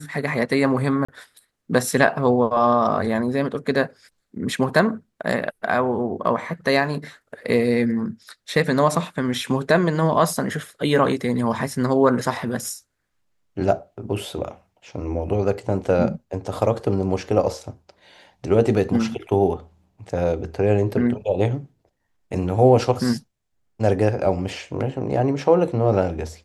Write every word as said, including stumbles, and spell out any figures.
في حاجة حياتية مهمة، بس لا هو يعني زي ما تقول كده مش مهتم، آه، او او حتى يعني آم، شايف ان هو صح، فمش مهتم ان هو اصلا يشوف اي رأي تاني، هو حاسس ان هو اللي صح بس. لا بص بقى، عشان الموضوع ده كده انت انت خرجت من المشكلة اصلا. دلوقتي بقت مم. مشكلته هو. انت بالطريقة اللي انت بتقول مم. عليها ان هو مم. شخص نرجسي، او مش, مش يعني مش هقول لك ان هو نرجسي،